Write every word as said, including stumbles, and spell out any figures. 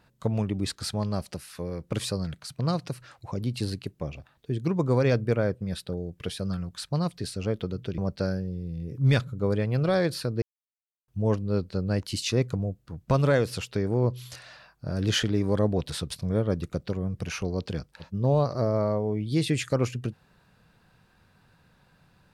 кому-либо из космонавтов, профессиональных космонавтов, уходить из экипажа. То есть, грубо говоря, отбирают место у профессионального космонавта и сажают туда туриста. Это, мягко говоря, не нравится. Да можно это найти с человеком, ему понравится, что его лишили его работы, собственно говоря, ради которой он пришел в отряд. Но э, есть очень хороший